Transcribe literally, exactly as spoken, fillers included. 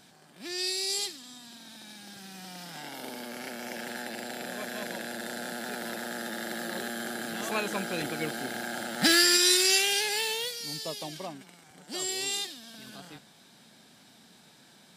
Acelera só um bocadinho para ver o fogo. Não está tão branco. Está bom. Não está tipo.